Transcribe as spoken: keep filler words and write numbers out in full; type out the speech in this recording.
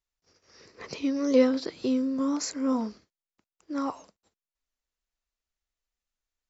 Tim lived in North Rome now.